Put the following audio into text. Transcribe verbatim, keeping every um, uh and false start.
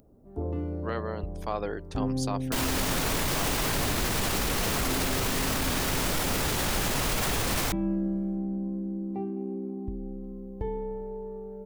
Reverend Father Tom Suffer.